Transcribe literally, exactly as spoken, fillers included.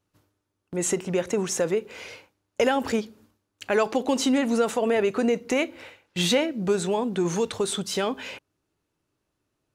Mais cette liberté, vous le savez, elle a un prix. Alors pour continuer de vous informer avec honnêteté, j'ai besoin de votre soutien.